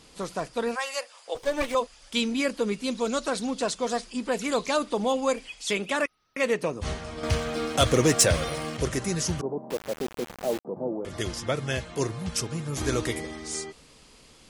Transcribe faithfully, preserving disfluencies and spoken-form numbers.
Estos tractores Ryder, o como yo, que invierto mi tiempo en otras muchas cosas y prefiero que Automower se encargue de todo. Aprovecha, porque tienes un robot portapeces Automower de Husqvarna por mucho menos de lo que crees.